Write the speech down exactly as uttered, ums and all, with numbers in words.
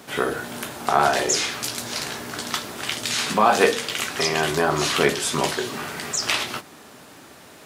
Sure. I bought it and now I'm afraid to smoke it.